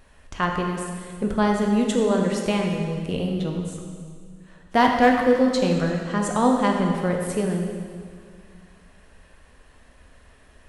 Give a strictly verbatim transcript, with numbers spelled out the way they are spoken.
Happiness implies a mutual understanding with the angels. That dark little chamber has all heaven for its ceiling.